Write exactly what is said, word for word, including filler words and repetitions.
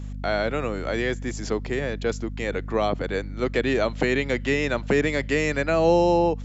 I, I don't know, I guess this is okay. I'm just looking at the graph and then look at it, I'm fading again, I'm fading again, and oh